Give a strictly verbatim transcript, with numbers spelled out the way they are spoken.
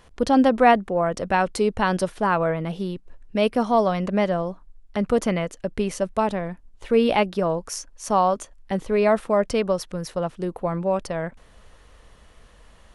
Put on the breadboard about two pounds of flour in a heap. Make a hollow in the middle, and put in it a piece of butter, three egg yolks, salt, and three or four tablespoonfuls of lukewarm water.